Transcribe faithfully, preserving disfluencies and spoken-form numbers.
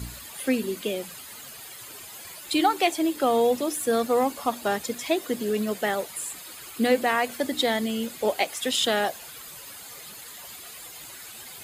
freely give. Do not get any gold or silver or copper to take with you in your belts, no bag for the journey or extra shirt